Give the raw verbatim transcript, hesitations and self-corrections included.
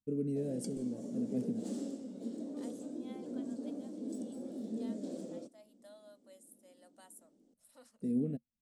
Súper buena idea eso de la, de la página. Ay, genial, cuando tengas ya el hashtag y todo, pues te lo paso. De una.